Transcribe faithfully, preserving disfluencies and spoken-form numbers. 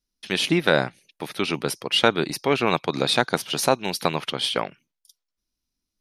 Śmieszliwe! Powtórzył bez potrzeby i spojrzał na Podlasiaka z przesadną stanowczością.